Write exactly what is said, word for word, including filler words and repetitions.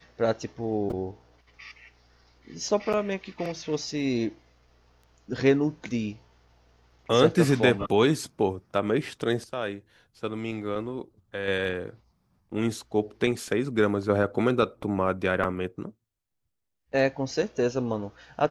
Pra tipo... Só pra meio que como se fosse... renutrir. Antes e forma. Depois, pô, tá meio estranho isso aí. Se eu não me engano, é... um escopo tem seis gramas. Eu recomendo tomar diariamente, não? É, com certeza, mano.